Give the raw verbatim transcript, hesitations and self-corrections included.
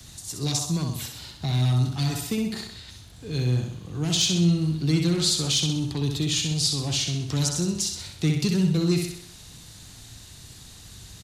last month. Um, I think uh, Russian leaders, Russian politicians, Russian presidents, they didn't believe